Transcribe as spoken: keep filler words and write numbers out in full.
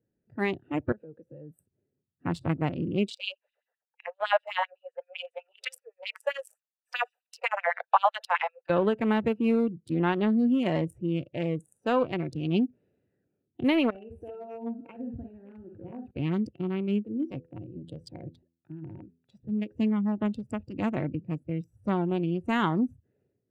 current hyperfocuses, hashtag that A D H D. I love him. He's amazing. He just mixes stuff together all the time. Go look him up if you do not know who he is. He is so entertaining. And anyway, so I've been playing around with GarageBand, and I made the music that you just heard. Um, just been mixing a whole bunch of stuff together because there's so many sounds.